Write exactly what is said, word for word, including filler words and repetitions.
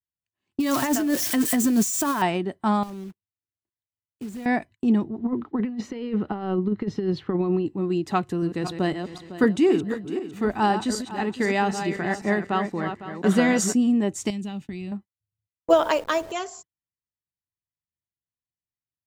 You know, as an as, as an aside, um, is there? You know, we're we're going to save uh, Lucas's for when we when we talk to Lucas, but for Duke, for uh, just out of curiosity, for Eric Balfour, is there a scene that stands out for you? Well, I, I guess